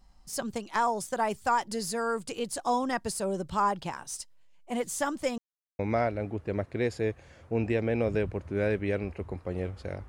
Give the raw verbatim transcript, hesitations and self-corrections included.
something else that I thought deserved its own episode of the podcast. And it's something... Más la angustia más crece, un día menos de oportunidad de pillar a nuestros compañeros. O sea,